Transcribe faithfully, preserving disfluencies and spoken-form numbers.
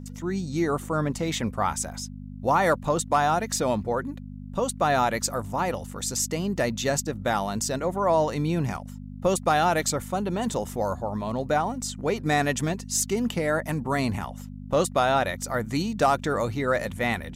three-year fermentation process. Why are postbiotics so important? Postbiotics are vital for sustained digestive balance and overall immune health. Postbiotics are fundamental for hormonal balance, weight management, skin care, and brain health. Postbiotics are the Doctor Ohhira advantage